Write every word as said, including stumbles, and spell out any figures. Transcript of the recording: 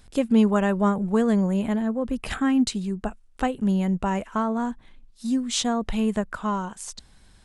Give me what I want willingly, and I will be kind to you, but fight me, and by Allah, you shall pay the cost."